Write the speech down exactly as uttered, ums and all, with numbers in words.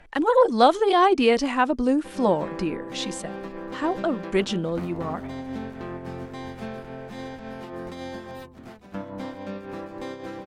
"And what a lovely idea to have a blue floor, dear," she said. "How original you are."